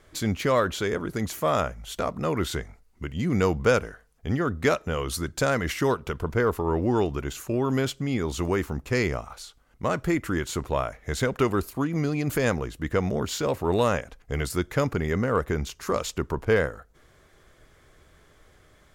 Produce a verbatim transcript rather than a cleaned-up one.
in charge say everything's fine, stop noticing. But you know better. And your gut knows that time is short to prepare for a world that is four missed meals away from chaos. My Patriot Supply has helped over three million families become more self-reliant and is the company Americans trust to prepare.